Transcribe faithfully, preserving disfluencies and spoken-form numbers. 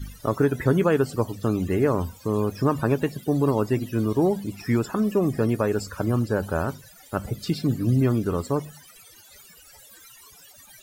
어, 그래도 변이 바이러스가 걱정인데요. 어, 중앙방역대책본부는 어제 기준으로 이 주요 삼 종 변이 바이러스 감염자가 백칠십육 명이 들어서